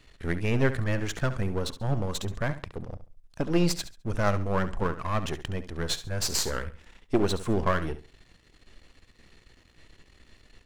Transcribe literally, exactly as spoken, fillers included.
To regain their commander's company was almost impracticable, at least without a more important object to make the risk necessary. It was a foolhardy